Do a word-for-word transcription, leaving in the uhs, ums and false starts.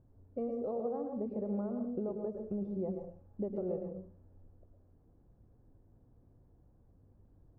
Es obra de Germán López Mejías, de Toledo.